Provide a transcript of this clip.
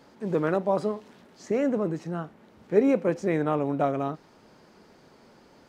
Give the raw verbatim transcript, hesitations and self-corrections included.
இந்த மெனோபாஸும் சேர்ந்து வந்துச்சுன்னா பெரிய பிரச்சனை இதனால் உண்டாகலாம்.